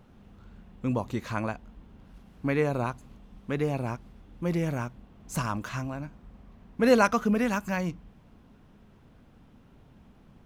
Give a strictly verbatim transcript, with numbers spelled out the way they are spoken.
มึงบอกกี่ครั้งแล้วไม่ได้รักไม่ได้รักไม่ได้รักสามครั้งแล้วนะไม่ได้รักก็คือไม่ได้รักไง